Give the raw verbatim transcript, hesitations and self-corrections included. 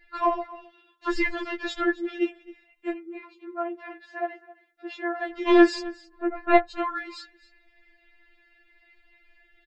Call to see the latest starts meeting and mastermind type setting to share ideas and backstories.